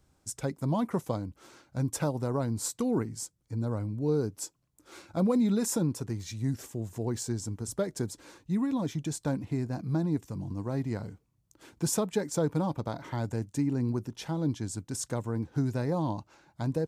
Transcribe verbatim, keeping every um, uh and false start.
take the microphone and tell their own stories in their own words. And when you listen to these youthful voices and perspectives, you realise you just don't hear that many of them on the radio. The subjects open up about how they're dealing with the challenges of discovering who they are and their